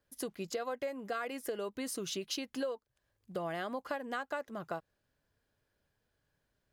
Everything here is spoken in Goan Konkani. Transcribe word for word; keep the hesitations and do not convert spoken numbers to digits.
चुकीचे वटेन गाडी चलोवपी सुशिक्षीत लोक दोळ्यांमुखार नाकात म्हाका.